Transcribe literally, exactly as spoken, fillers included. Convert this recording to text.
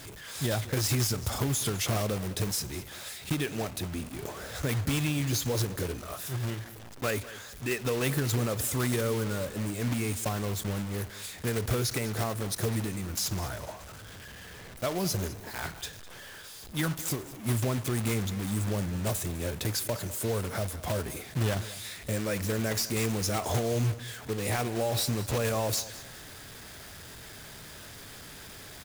Yeah. Because he's a poster child of intensity. He didn't want to beat you. Like, beating you just wasn't good enough. Mm-hmm. Like, the, the Lakers went up three oh in the, in the N B A Finals one year, and in the post-game conference, Kobe didn't even smile. That wasn't an act. You're th- you've won three games, but you've won nothing yet. It takes fucking four to have a party. Yeah. And, like, their next game was at home, where they hadn't lost in the playoffs.